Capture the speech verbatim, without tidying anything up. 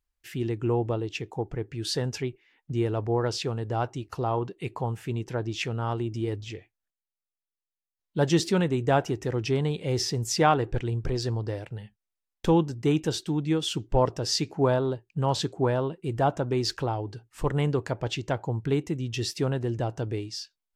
file globale che copre più centri di elaborazione dati cloud e confini tradizionali di edge. La gestione dei dati eterogenei è essenziale per le imprese moderne. Toad Data Studio supporta S Q L, NoSQL e Database Cloud, fornendo capacità complete di gestione del database.